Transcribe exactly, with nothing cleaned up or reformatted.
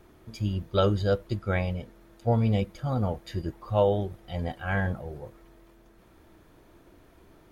He blows up the granite, forming a tunnel to the coal and the iron ore.